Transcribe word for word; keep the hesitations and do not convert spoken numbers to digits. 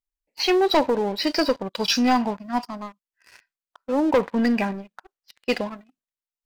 실무적으로, 실제적으로 더 중요한 거긴 하잖아. 그런 걸 보는 게 아닐까 싶기도 하네.